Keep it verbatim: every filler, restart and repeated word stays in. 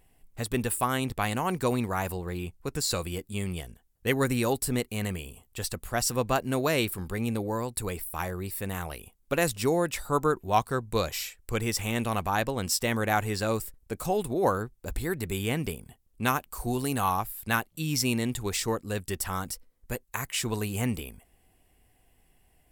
has been defined by an ongoing rivalry with the Soviet Union. They were the ultimate enemy, just a press of a button away from bringing the world to a fiery finale. But as George Herbert Walker Bush put his hand on a Bible and stammered out his oath, the Cold War appeared to be ending. Not cooling off, not easing into a short-lived detente, but actually ending.